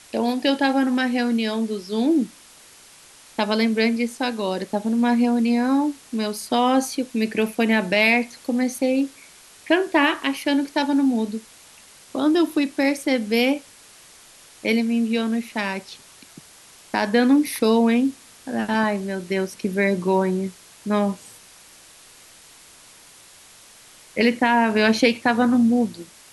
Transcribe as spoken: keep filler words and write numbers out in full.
Então, ontem eu estava numa reunião do Zoom, estava lembrando disso agora. Estava numa reunião com meu sócio, com o microfone aberto, comecei a cantar achando que estava no mudo. Quando eu fui perceber, ele me enviou no chat. Tá dando um show, hein? Ai, meu Deus, que vergonha. Nossa. Ele tava, eu achei que tava no mudo.